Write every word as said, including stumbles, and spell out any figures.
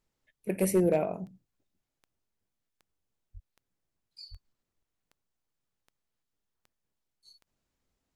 porque sí duraba.